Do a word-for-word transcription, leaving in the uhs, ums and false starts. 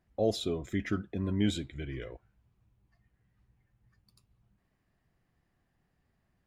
Also featured in the music video.